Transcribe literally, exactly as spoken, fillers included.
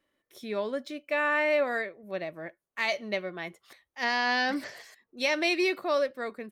archaeology guy or whatever. I never mind. Um, yeah, maybe you call it broken